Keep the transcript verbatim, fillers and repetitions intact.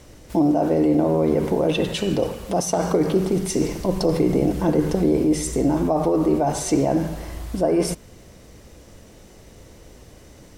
Onda velim, ovo je Bože čudo. Va svakoj kitici o to vidim, ali to je istina. Va vodi vas sijan. Zaista.